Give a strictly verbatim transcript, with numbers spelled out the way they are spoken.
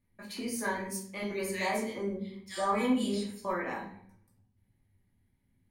have two sons and reside in Delray Beach, Florida.